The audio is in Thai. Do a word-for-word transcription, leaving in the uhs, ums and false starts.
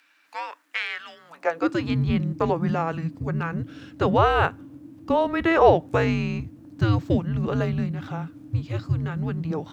ก็แอร์ลงเหมือนกันก็จะเย็นๆตลอดเวลาเลยวันนั้นแต่ว่าก็ไม่ได้ออกไปเจอฝนหรืออะไรเลยนะคะมีแค่คืนนั้นวันเดียวค่ะ